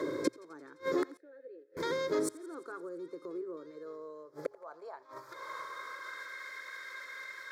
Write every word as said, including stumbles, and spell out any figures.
Gara. Aizko Adri, zer daukagu egiteko Bilbon edo Bilbo handian?